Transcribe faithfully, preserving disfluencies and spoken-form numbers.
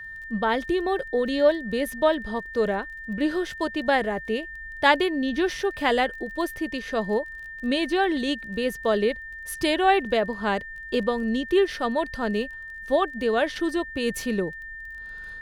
Baltimore Oriole baseball ভক্তরা বৃহস্পতিবার রাতে তাদের নিজস্ব খেলার উপস্থিতি সহ মেজর লিগ বেসবলের স্টেরয়েড ব্যবহার এবং নীতির সমর্থনে ভোট দেওয়ার সুযোগ পেয়েছিল।